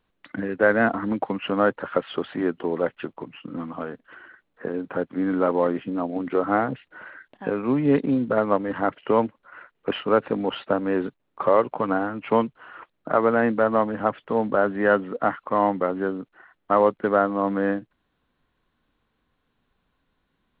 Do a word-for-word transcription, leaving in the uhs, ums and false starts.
در همین کمیسیون‌های تخصصی دولت که کمیسیون‌های تدوین لوایحی نام اونجا هست، روی این برنامه هفتم به صورت مستمر کار کنن، چون اولا این برنامه هفتم بعضی از احکام، بعضی از مواد برنامه